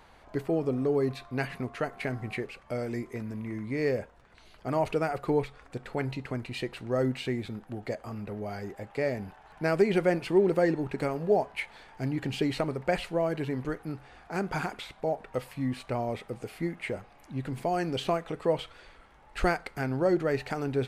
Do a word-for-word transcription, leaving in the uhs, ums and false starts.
before the Lloyd's National Track Championships early in the new year. And after that, of course, the twenty twenty-six road season will get underway again. Now, these events are all available to go and watch, and you can see some of the best riders in Britain and perhaps spot a few stars of the future. You can find the cyclocross, track and road race calendars